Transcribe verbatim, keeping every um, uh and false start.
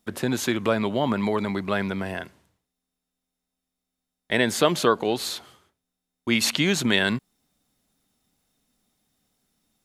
a tendency to blame the woman more than we blame the man. And in some circles, we excuse men